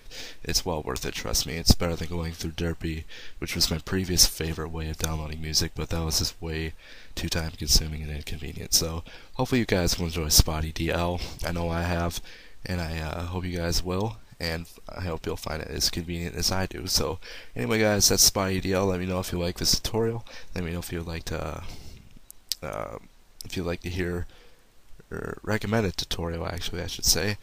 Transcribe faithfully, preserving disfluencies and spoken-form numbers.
It's well worth it, trust me. It's better than going through Derpy, which was my previous favorite way of downloading music, but that was just way too time consuming and inconvenient. So hopefully you guys will enjoy Spotty D L. I know I have, and I uh, hope you guys will, and I hope you'll find it as convenient as I do. So anyway guys, that's Spotty D L. Let me know if you like this tutorial. Let me know if you'd like to uh, uh, if you'd like to hear or recommend a tutorial, actually I should say.